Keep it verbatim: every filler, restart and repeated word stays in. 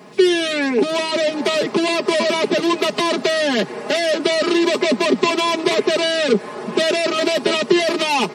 cuarenta y cuatro de la segunda parte. El derribo que Fortuna anda a tener. Tener remete la pierna.